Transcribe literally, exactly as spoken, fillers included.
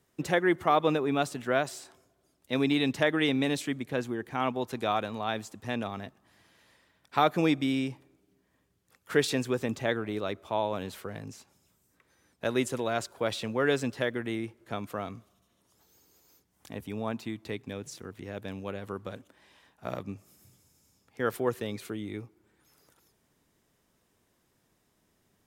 integrity problem that we must address, and we need integrity in ministry because we are accountable to God and lives depend on it. How can we be Christians with integrity like Paul and his friends? That leads to the last question. Where does integrity come from? And if you want to, take notes, or if you have been, whatever, but um, here are four things for you.